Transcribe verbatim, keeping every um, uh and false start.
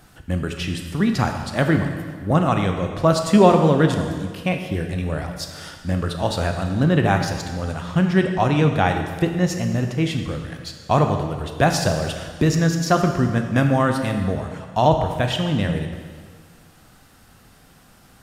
Members choose three titles every month, one audiobook plus two Audible originals that you can't hear anywhere else. Members also have unlimited access to more than one hundred audio-guided fitness and meditation programs. Audible delivers bestsellers, business, self-improvement, memoirs, and more, all professionally narrated